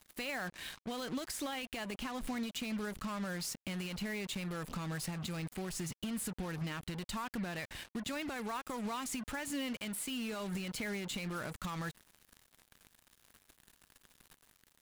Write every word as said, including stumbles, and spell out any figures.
fair. Well, it looks like uh, the California Chamber of Commerce and the Ontario Chamber of Commerce have joined forces in support of NAFTA. To talk about it, we're joined by Rocco Rossi, President and C E O of the Ontario Chamber of Commerce.